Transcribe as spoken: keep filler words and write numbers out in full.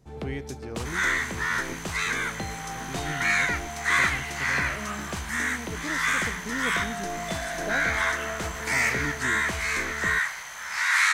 Вы это делали? Во-первых, это было, будет, да? А, у людей.